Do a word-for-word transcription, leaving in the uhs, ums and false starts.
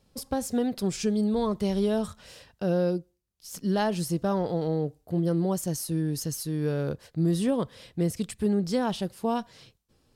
se passe même ton cheminement intérieur euh, là, je sais pas en, en combien de mois ça se, ça se euh, mesure, mais est-ce que tu peux nous dire à chaque fois